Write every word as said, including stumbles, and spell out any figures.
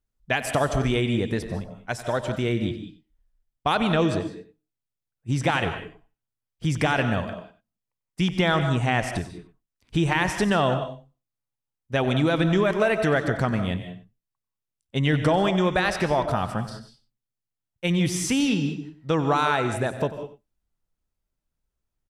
That starts with the A D at this point. That starts with the A D. Bobby knows it. He's got to. He's got to know it. Deep down, he has to. He has to know that when you have a new athletic director coming in and you're going to a basketball conference and you see the rise that football